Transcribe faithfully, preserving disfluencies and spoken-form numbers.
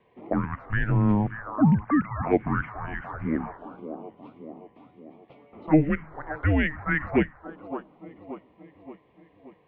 So when, when you're doing things like